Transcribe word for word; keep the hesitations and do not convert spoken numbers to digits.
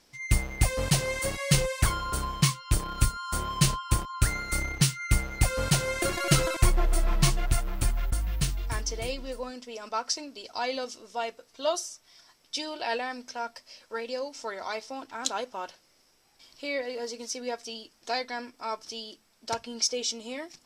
And today we're going to be unboxing the iLove Vibe Plus dual alarm clock radio for your iPhone and iPod. Here, as you can see, we have the diagram of the docking station here,